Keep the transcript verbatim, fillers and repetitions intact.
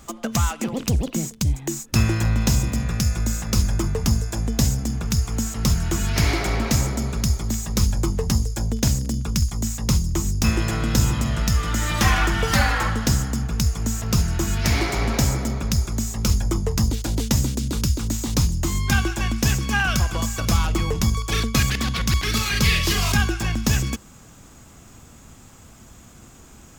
Up the volume. Get down.